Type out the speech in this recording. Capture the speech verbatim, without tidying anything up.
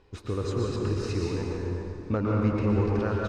La sua espressione, ma non vi trovo traccia.